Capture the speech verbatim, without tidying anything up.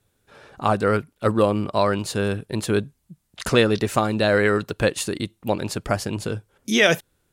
either a, a run or into into a clearly defined area of the pitch that you're wanting to press into. Yeah,